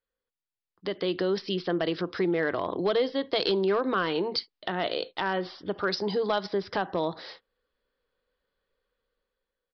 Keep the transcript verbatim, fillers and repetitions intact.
that they go see somebody for premarital? What is it that in your mind, uh, as the person who loves this couple,